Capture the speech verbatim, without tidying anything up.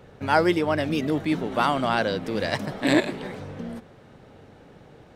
I really want to meet new people, but I don't know how to do that.